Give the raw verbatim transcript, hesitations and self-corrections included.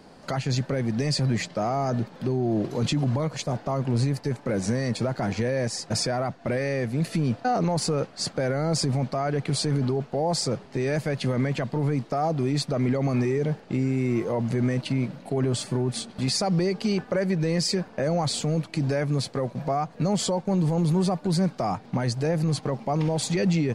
caixas de previdências do Estado, do antigo Banco Estatal, inclusive, teve presente, da CAGES, a Ceará-Prev, enfim. A nossa esperança e vontade é que o servidor possa ter efetivamente aproveitado isso da melhor maneira e, obviamente, colher os frutos de saber que previdência é um assunto que deve nos preocupar, não só quando vamos nos aposentar, mas deve nos preocupar no nosso dia a dia.